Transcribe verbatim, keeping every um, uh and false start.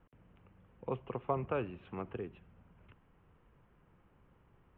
остров фантазий смотреть